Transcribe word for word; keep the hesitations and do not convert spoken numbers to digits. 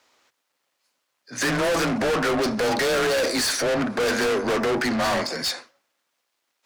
The northern border with Bulgaria is formed by the Rhodope Mountains.